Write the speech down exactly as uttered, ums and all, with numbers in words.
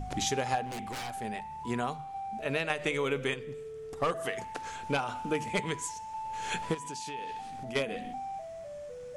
You should have had me graph in it, you know? And then I think it would have been perfect. Nah, the game is, it's the shit. Get it.